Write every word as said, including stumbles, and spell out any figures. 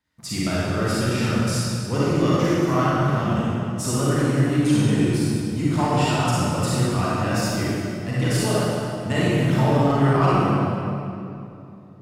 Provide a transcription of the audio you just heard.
To you by Progressive Insurance. Whether you love true crime or comedy, celebrity interviews or news, you call the shots on what's in your podcast queue. And guess what? Now you can call them on your auto